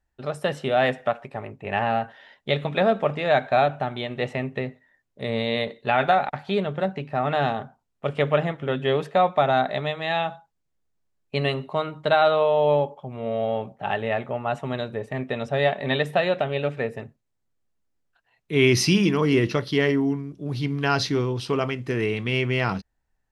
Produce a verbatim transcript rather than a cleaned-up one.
El resto de ciudades prácticamente nada. Y el complejo deportivo de acá también decente. Eh, la verdad, aquí no he practicado nada. Porque, por ejemplo, yo he buscado para M M A y no he encontrado como, dale, algo más o menos decente. No sabía. En el estadio también lo ofrecen. Eh, sí, ¿no? Y de hecho aquí hay un, un gimnasio solamente de M M A.